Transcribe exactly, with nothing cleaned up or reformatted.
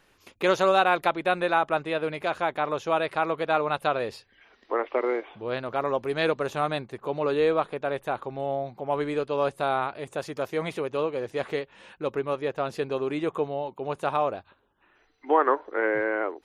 Quiero saludar al capitán de la plantilla de Unicaja, Carlos Suárez. Carlos, ¿qué tal? Buenas tardes. Buenas tardes. Bueno, Carlos, lo primero, personalmente, ¿cómo lo llevas? ¿Qué tal estás? ¿Cómo, cómo has vivido toda esta, esta situación? Y sobre todo, que decías que los primeros días estaban siendo durillos, ¿cómo, cómo estás ahora? Bueno, eh,